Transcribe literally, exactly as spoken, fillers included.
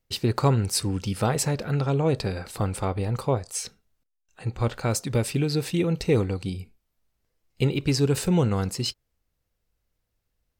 Willkommen zu Die Weisheit anderer Leute von Fabian Kreuz, ein Podcast über Philosophie und Theologie. In Episode fünfundneunzig